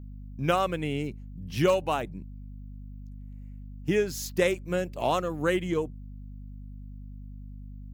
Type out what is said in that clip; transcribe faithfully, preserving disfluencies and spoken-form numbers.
nominee, Joe Biden. His statement on a radio